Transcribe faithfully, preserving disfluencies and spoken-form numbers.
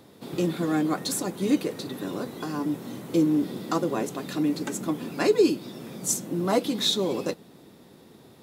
in her own right, just like you get to develop um, in other ways by coming to this conference. Maybe making sure that